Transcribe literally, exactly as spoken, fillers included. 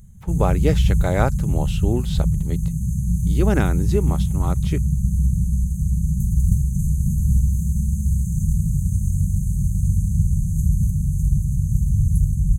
واریاہ شکایات موصول سپدِمٕتۍ یہِ ونان زِ مصنوعات چھِ